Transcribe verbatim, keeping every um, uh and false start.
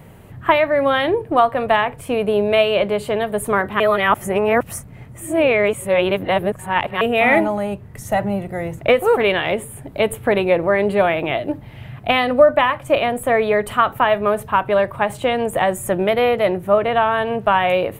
Hi everyone, welcome back to the May edition of the Smart Panel and Alpha Singers. Very sweet of exciting here. Finally, seventy degrees. It's Woo. Pretty nice. It's pretty good. We're enjoying it. And we're back to answer your top five most popular questions as submitted and voted on by